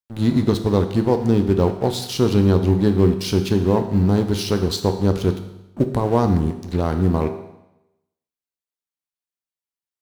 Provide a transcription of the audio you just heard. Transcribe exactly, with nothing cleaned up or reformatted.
i Gospodarki Wodnej wydał ostrzeżenia drugiego i trzeciego najwyższego stopnia przed upałami dla niemal